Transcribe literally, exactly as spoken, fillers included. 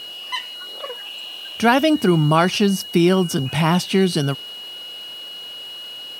Driving through marshes, fields, and pastures in the